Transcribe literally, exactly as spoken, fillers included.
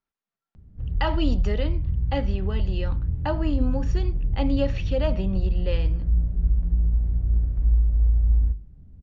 A wi yeddren ad iwali, a wi yemmuten ad n-yaf kra din yellan.